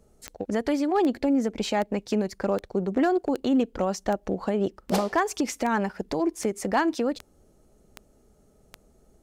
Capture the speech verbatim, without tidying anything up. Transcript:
Зато зимой никто не запрещает накинуть короткую дубленку или просто пуховик. В балканских странах и Турции цыганки очень